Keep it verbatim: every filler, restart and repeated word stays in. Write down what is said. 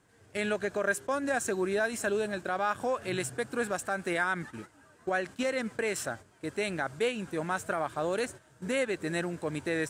En lo que corresponde a seguridad y salud en el trabajo, el espectro es bastante amplio. Cualquier empresa que tenga veinte o más trabajadores debe tener un comité de